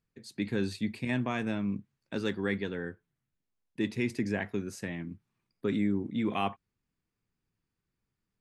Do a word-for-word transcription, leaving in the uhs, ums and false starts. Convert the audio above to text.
It's because you can buy them as like regular. They taste exactly the same, but you you opt